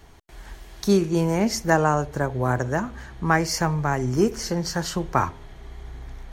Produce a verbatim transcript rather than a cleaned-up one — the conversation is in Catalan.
Qui diners de l'altre guarda, mai se'n va al llit sense sopar.